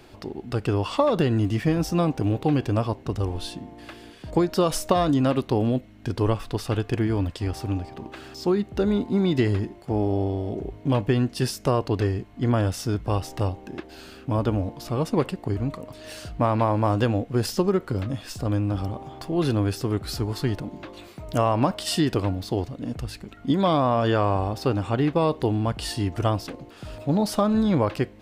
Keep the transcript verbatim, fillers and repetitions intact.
だけどハーデンにディフェンスなんて求めてなかっただろうし、こいつはスターになると思ってドラフトされてるような気がするんだけど、そういった意味でこう、まあ、ベンチスタートで今やスーパースターって、まあでも探せば結構いるんかな。まあまあまあ、でもウェストブルックがねスタメンだから、当時のウェストブルックすごすぎたもん。ああ、マキシーとかもそうだね、確かに。今やそうだね、ハリバートン、マキシー、ブランソン、このさんにんは結